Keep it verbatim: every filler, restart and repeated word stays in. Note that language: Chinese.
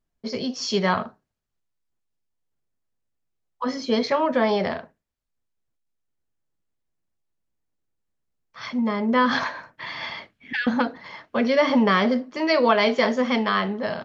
就是一起的。我是学生物专业的。很难的。我觉得很难，是针对我来讲是很难的。